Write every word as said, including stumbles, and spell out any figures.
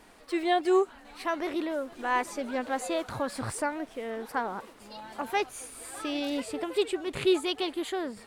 Tu viens d'où? Chambéry-le. Bah, c'est bien passé, trois sur cinq, euh, ça va. En fait, c'est, c'est comme si tu maîtrisais quelque chose.